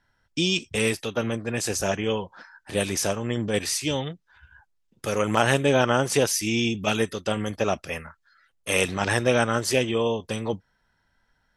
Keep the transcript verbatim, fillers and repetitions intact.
y es totalmente necesario realizar una inversión, pero el margen de ganancia sí vale totalmente la pena. El margen de ganancia yo tengo